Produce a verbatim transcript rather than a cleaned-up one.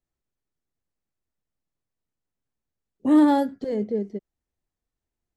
啊，对对对。